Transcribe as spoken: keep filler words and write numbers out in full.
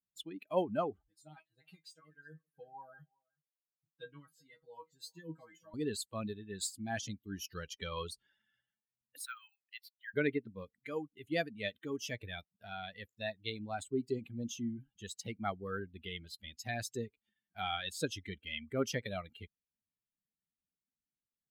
this week? Oh, no. It's not. The Kickstarter for the North Sea Epilogues is still going strong. It is funded. It is smashing through stretch goals. So it's, you're going to get the book. Go if you haven't yet, go check it out. Uh, if that game last week didn't convince you, just take my word. The game is fantastic. Uh, it's such a good game. Go check it out and kick.